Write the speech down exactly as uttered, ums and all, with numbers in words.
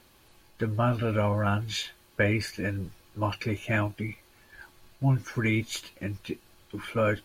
The Matador Ranch, based in Motley County, once reached into flight.